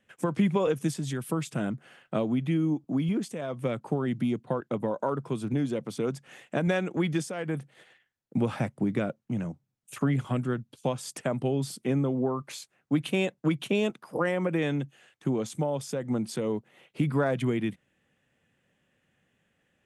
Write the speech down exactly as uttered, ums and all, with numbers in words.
For people, if this is your first time, uh, we do. We used to have uh, Corey be a part of our Articles of News episodes, and then we decided, well, heck, we got you know three hundred plus temples in the works. We can't we can't cram it in to a small segment, so he graduated.